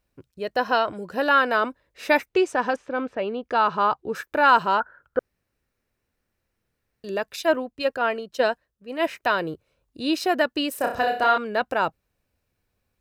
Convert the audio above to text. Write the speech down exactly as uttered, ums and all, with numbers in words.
यतः मुघलानां षष्टिसहस्रं सैनिकाः, उष्ट्राः, लक्षरूप्यकाणि च विनष्टानि, ईषदपि सफलतां न प्राप्तम्।